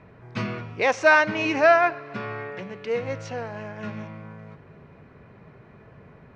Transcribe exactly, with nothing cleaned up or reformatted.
Yes, I need her in the daytime.